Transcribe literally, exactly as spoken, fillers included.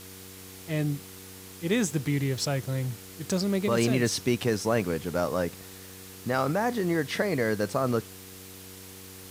And it is the beauty of cycling. It doesn't make any sense. Well, you need to speak his language about, like, now imagine you're a trainer that's on the